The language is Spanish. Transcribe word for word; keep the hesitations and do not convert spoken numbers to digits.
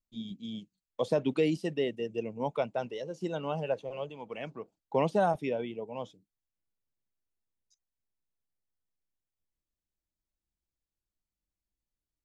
y, y o sea, ¿tú qué dices de, de, de los nuevos cantantes? Ya sé si la nueva generación, el último, por ejemplo, ¿conoces a Fidaví? ¿Lo conoces?